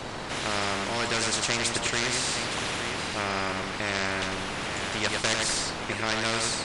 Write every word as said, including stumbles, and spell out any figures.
Um, all it does is change the trees um, and the effects behind those.